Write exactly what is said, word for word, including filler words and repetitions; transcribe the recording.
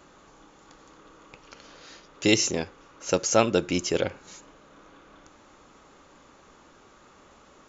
песня сапсан до питера